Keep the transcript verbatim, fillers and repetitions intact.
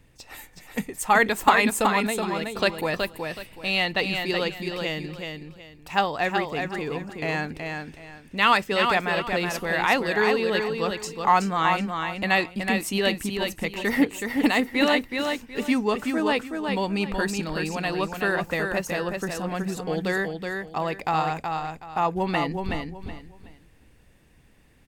It's hard to find hard to someone, find that, someone you, like, that click, you like, click with, click with, and that you and feel that like you, you can, can tell everything, tell everything to. to. And, and now I feel now like I I'm, feel at like I'm at a place where, where I literally, I literally like looked, looked online, online, and I you and can I, see like people's like, pictures, pictures. And I feel like feel like if you look if you for like, for like well, me personally, when I look for a therapist, I look for someone who's older, like a woman.